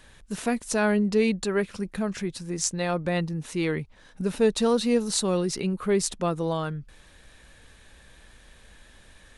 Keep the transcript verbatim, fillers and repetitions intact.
The facts are indeed directly contrary to this now abandoned theory. The fertility of the soil is increased by the lime.